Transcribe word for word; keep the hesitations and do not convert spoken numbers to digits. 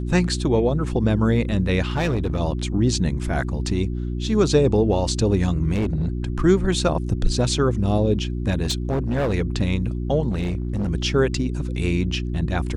Thanks to a wonderful memory and a highly developed reasoning faculty, she was able, while still a young maiden, to prove herself the possessor of knowledge that is ordinarily obtained only in the maturity of age and after